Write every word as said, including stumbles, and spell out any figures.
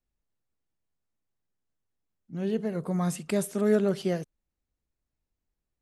Oye, pero ¿cómo así que astrobiología?